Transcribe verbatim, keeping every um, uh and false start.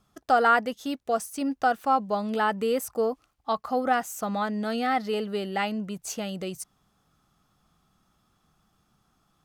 तलादेखि पश्चिमतर्फ बङ्गलादेशको अखौरासम्म नयाँ रेलवे लाइन बिछ्याइँदैछ।